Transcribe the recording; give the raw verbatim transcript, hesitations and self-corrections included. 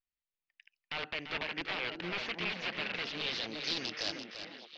El pentobarbital no s'utilitza per res més en clínica.